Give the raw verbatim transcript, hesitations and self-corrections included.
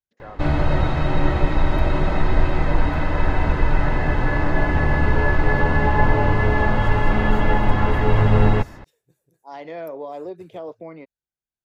I know. Well, I lived in California